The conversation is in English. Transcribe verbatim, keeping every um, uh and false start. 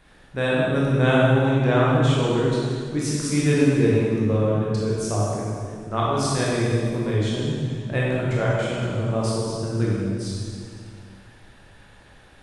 Then, with the man holding down his shoulders, we succeeded in getting the bone into its socket, notwithstanding the inflammation and contraction of the muscles and ligaments.